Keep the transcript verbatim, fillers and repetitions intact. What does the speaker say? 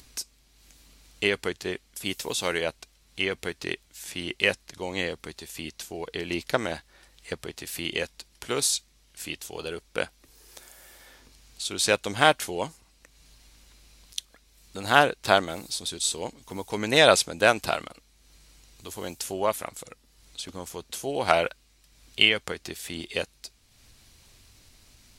e upphöjt till phi två så har du att e upphöjt till phi ett gånger e upphöjt till phi två är lika med e upphöjt till phi ett plus phi två där uppe. Så du ser att de här två, den här termen som ser ut så, kommer kombineras med den termen. Då får vi en tvåa framför. Så vi kommer få två här, e upphöjt till phi ett